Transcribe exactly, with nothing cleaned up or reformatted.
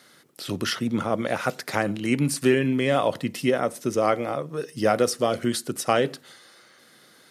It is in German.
so beschrieben haben, er hat keinen Lebenswillen mehr. Auch die Tierärzte sagen, ja, das war höchste Zeit.